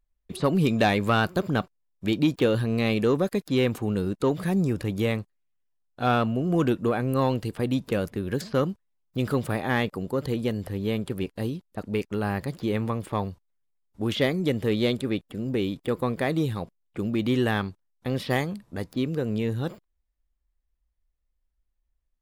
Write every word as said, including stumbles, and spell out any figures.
Nhịp sống hiện đại và tấp nập, việc đi chợ hàng ngày đối với các chị em phụ nữ tốn khá nhiều thời gian. À, muốn mua được đồ ăn ngon thì phải đi chợ từ rất sớm, nhưng không phải ai cũng có thể dành thời gian cho việc ấy, đặc biệt là các chị em văn phòng. Buổi sáng dành thời gian cho việc chuẩn bị cho con cái đi học, chuẩn bị đi làm, ăn sáng đã chiếm gần như hết